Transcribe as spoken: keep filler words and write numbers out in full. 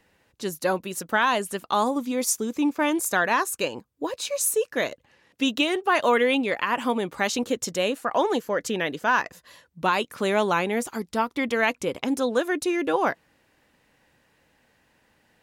Just don't be surprised if all of your sleuthing friends start asking, "What's your secret?" Begin by ordering your at-home impression kit today for only fourteen ninety-five. Byte clear aligners are doctor-directed and delivered to your door.